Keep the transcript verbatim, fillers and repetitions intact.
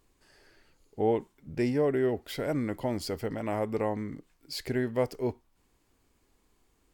Och det gör det ju också ännu konstigt, för jag menar, hade de skruvat upp